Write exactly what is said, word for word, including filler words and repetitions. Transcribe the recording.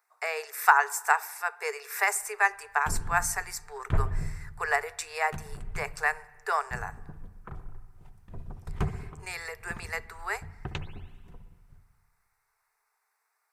È il Falstaff per il Festival di Pasqua a Salisburgo, con la regia di Declan Donnellan. Nel duemiladue